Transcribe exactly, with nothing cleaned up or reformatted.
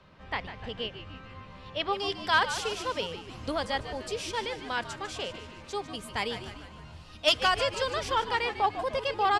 তারিখ থেকে এবং এই কাজ শেষ হবে দু হাজার পঁচিশ সালের মার্চ মাসের চব্বিশ তারিখ। এই কাজের জন্য সরকারের পক্ষ থেকে বরাদ্দ